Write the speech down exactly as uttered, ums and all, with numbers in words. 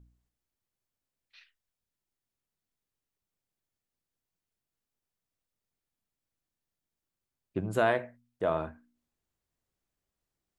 Chính xác. Trời.